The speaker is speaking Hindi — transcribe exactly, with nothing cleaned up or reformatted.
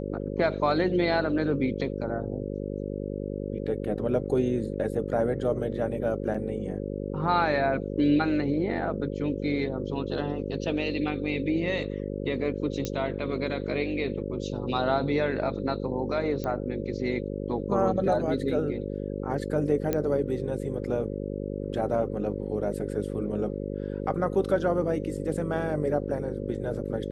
क्या कॉलेज में यार हमने तो बीटेक करा है। बीटेक क्या तो मतलब कोई ऐसे प्राइवेट जॉब में जाने का प्लान नहीं है? हाँ यार, मन नहीं है अब, चूंकि हम सोच रहे हैं कि अच्छा मेरे दिमाग में ये भी है कि अगर कुछ स्टार्टअप वगैरह करेंगे तो कुछ हमारा भी यार अपना तो होगा ही, साथ में किसी एक तो को हाँ रोजगार मतलब भी आजकल देंगे। आजकल देखा जाए तो भाई बिजनेस ही मतलब ज़्यादा मतलब हो रहा है सक्सेसफुल। मतलब अपना खुद का जॉब है भाई, किसी जैसे मैं मेरा प्लान है बिजनेस अपना